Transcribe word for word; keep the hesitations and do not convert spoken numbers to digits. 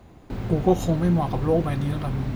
กูก็คงไม่เหมาะกับโลกใบนี้แล้วแบบ